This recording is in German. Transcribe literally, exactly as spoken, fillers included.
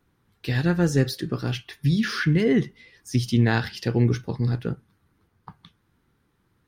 Gerda war selbst überrascht, wie schnell sich die Nachricht herumgesprochen hatte.